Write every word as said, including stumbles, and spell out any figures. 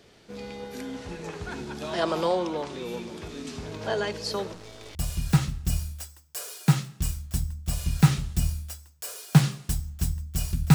I am an old lonely woman. My life is over.